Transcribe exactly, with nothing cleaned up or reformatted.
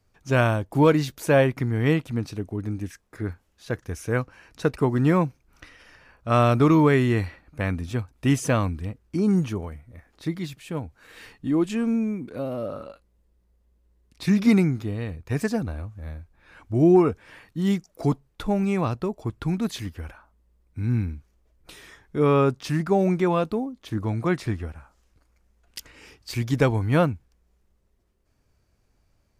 자, 구월 이십사일 금요일 김현철의 골든디스크 시작됐어요. 첫 곡은요, 아, 노르웨이의 밴드죠. D-Sound의 Enjoy. 즐기십시오. 요즘 어, 즐기는 게 대세잖아요. 예. 뭘, 이 고통이 와도 고통도 즐겨라. 음, 어, 즐거운 게 와도 즐거운 걸 즐겨라. 즐기다 보면